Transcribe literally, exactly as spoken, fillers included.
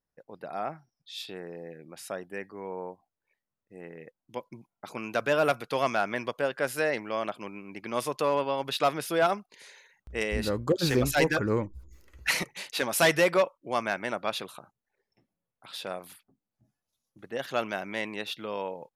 הודעה שמסיידגו, בוא, אנחנו נדבר עליו בתור המאמן בפרק הזה, אם לא אנחנו נגנוז אותו בשלב מסוים. לא גוזים פה כלום. שמסיידגו הוא המאמן הבא שלך. עכשיו, בדרך כלל מאמן יש לו